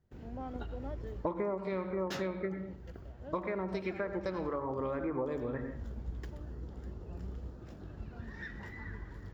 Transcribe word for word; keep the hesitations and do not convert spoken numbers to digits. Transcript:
Oke oke oke oke oke. Oke, nanti kita kita ngobrol-ngobrol lagi, boleh boleh.